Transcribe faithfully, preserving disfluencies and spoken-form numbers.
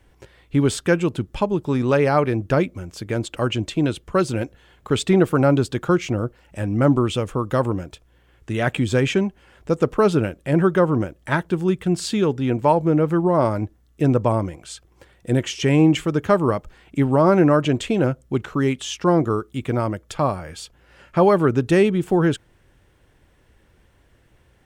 He was scheduled to publicly lay out indictments against Argentina's president, Cristina Fernández de Kirchner, and members of her government. The accusation that the president and her government actively concealed the involvement of Iran in the bombings. In exchange for the cover-up, Iran and Argentina would create stronger economic ties. However, the day before his